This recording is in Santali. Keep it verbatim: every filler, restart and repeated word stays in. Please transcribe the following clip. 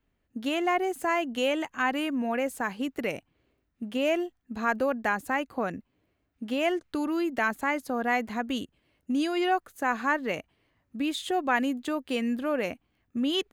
ᱜᱮᱞᱟᱨᱮ ᱥᱟᱭ ᱜᱮᱞ ᱟᱨᱮ ᱢᱚᱲᱮ ᱥᱟᱹᱦᱤᱛ ᱨᱮ ᱜᱮᱞ ᱵᱷᱟᱫᱚᱨᱼᱫᱟᱥᱟᱭ ᱠᱷᱚᱱ ᱜᱮᱞ ᱛᱩᱨᱩᱭ ᱫᱟᱥᱟᱭᱼᱥᱚᱦᱨᱟᱭ ᱫᱷᱟᱹᱵᱤᱡ ᱱᱤᱭᱩᱤᱭᱚᱨᱠ ᱥᱟᱦᱟᱨ ᱨᱮ ᱵᱤᱥᱥᱚ ᱵᱟᱱᱤᱡᱡᱚ ᱠᱮᱱᱫᱨᱚ ᱨᱮ ᱢᱤᱫ